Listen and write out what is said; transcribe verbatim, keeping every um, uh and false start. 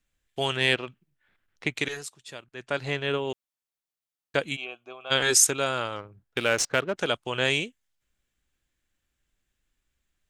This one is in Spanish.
poner qué quieres escuchar de tal género ca- y él de una vez te la, te la descarga, te la pone ahí.